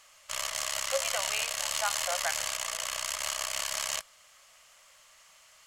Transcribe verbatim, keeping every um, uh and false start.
Show me the way to Zhangde Primary School.